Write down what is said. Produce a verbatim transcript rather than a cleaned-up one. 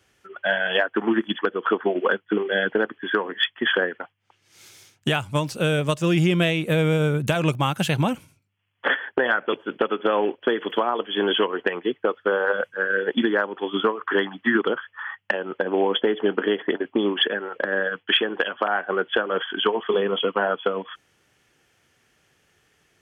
Uh, ja, toen moest ik iets met dat gevoel. En toen, uh, toen heb ik de zorg ziek geschreven. Ja, want uh, wat wil je hiermee uh, duidelijk maken, zeg maar? Nou ja, dat, dat het wel twee voor twaalf is in de zorg, denk ik. Dat we uh, ieder jaar wordt onze zorgpremie duurder. En uh, we horen steeds meer berichten in het nieuws. En uh, patiënten ervaren het zelf, zorgverleners ervaren het zelf.